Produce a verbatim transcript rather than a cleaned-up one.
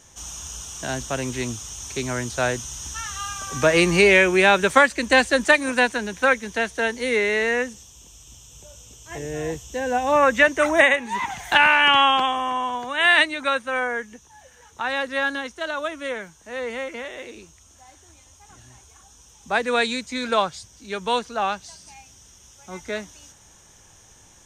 Uh, parang Jing King are inside. But in here, we have the first contestant, second contestant, and third contestant is... is Stella. Oh, Gento wins! Oh, and you go third. Hi, Adriana. Stella, wave here. Hey, hey, hey. By the way, you two lost. You're both lost. Okay.